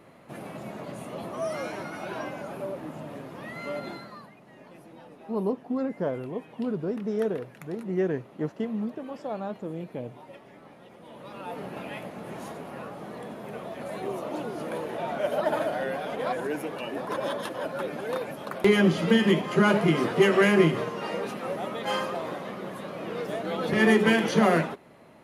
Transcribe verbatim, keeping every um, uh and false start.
Pô, loucura, cara. Loucura, doideira. Doideira. Eu fiquei muito emocionado também, cara. Ian Schmidt, Truckee, get ready. Teddy Benchart.